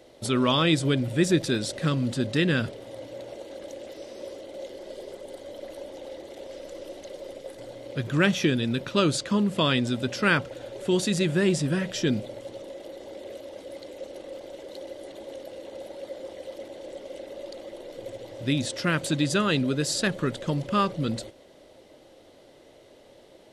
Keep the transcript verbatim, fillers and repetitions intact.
arise when visitors come to dinner. Aggression in the close confines of the trap forces evasive action. These traps are designed with a separate compartment.